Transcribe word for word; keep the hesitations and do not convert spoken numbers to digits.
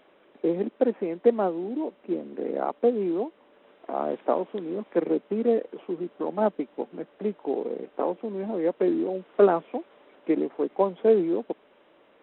es el presidente Maduro quien le ha pedido a Estados Unidos que retire sus diplomáticos. Me explico, Estados Unidos había pedido un plazo que le fue concedido